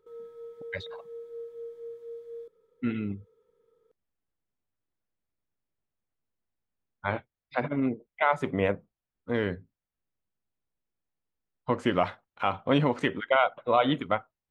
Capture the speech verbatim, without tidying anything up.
ไม่ชอบอืมๆอ่ะถ้าทำเก้าสิบเมตรเออหกสิบเหรออ่ะวันนี้หกสิบแล้วก็ร้อยยี่สิบป่ะ